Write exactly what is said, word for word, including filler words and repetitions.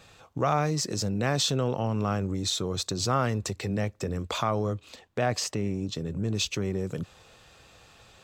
Rise is a national online resource designed to connect and empower backstage and administrative and